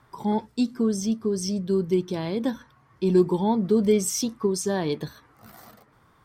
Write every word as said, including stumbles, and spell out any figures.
grand icosicosïdodécaèdre et le grand dodécicosaèdre.